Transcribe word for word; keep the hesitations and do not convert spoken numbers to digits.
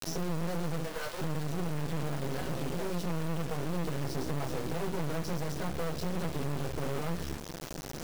seis grados de temperatura en el sistema central con rachas de hasta ochenta kilómetros por hora.